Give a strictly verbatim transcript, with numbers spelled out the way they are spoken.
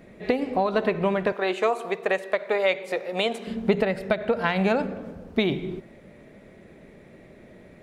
all the trigonometric ratios with respect to x, means with respect to angle P.